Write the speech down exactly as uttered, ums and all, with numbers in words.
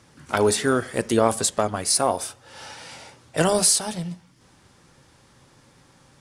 I was here at the office by myself, and all of a sudden,